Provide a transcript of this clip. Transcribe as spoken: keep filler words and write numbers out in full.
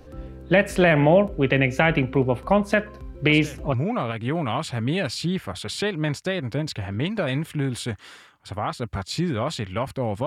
Let's learn more with an exciting proof of concept based on... Kommuner og regioner også have mere at sige for sig selv, mens staten den skal have mindre indflydelse. Og så varsler partiet også et loft over